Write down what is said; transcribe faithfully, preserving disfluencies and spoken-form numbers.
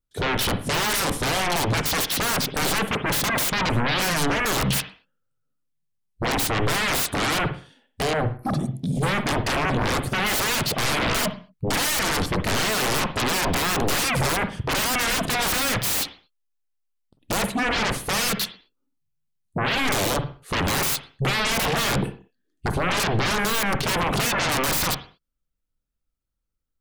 Coach, follow, follow, that's his church, as if it was some sort of royal marriage. Well, for Master, and you don't like the results. I don't know. God was the guy who helped the little girl leave her, but I don't like the results. If you're going to fight real for this, go right ahead. If you're going to burn in Kevin Clinton on this,